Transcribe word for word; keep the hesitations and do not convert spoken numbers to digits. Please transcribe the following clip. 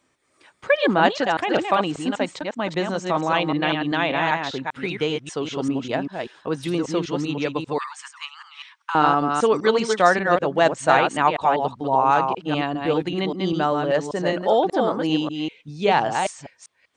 Pretty much. It's kind of funny. Since I took my business online in ninety-nine, I actually predated social media. I was doing social media before it was a thing. Um, so it really started with a website, now called a blog, and building an email list. And then ultimately, yes,